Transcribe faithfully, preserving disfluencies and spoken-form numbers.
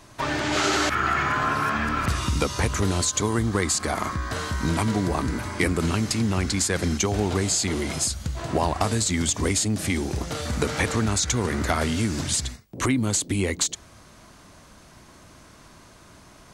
The Petronas Touring Race Car, number one in the nineteen ninety-seven Johor Race Series. While others used racing fuel, the Petronas Touring Car used Primus P X